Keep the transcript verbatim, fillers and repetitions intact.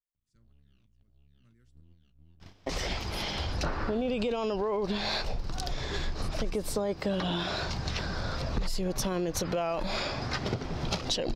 We need to get on the road. I think it's like, uh, let me see what time it's about. Check